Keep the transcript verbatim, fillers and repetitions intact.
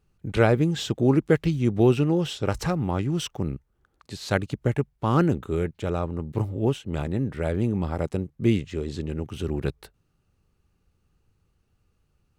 Driving سکولہٕ پیٹھٕ یہ بوزن اوس رژھاہ مایوس کن ز سڑکہ پیٹھ پانہٕ گٲڑۍ چلاونہٕ برٛونٛہہ اوس میانین ڈرائیونگ مہارتن بیٚیہ جٲیزٕ ننک ضرورت۔